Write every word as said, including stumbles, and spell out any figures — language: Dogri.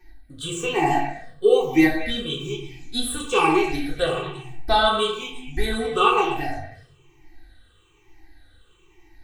जिसलै ओह व्यक्ति मिगी इस चाल्ली दिखदा तां मिगी बेहुदा लगदा ऐ।